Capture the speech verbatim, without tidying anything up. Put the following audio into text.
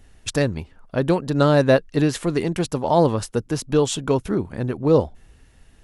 Understand me. I don't deny that it is for the interest of all of us that this bill should go through, and it will.